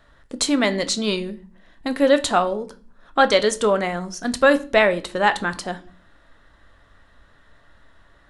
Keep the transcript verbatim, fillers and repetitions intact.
The two men that knew, and could have told, are dead as doornails, and both buried for that matter.